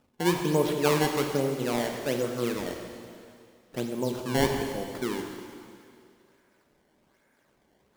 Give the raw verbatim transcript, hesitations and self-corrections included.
It is the most wonderful thing that I have ever heard of, and the most merciful too.